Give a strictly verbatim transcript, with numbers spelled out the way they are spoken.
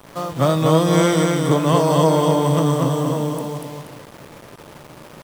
گناه